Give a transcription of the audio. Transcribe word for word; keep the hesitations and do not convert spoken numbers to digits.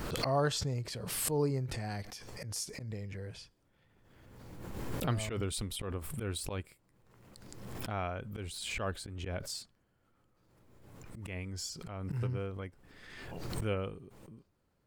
Our snakes are fully intact and, and dangerous. I'm um, sure there's some sort of there's like uh, there's sharks and jets gangs um, mm-hmm. for the like the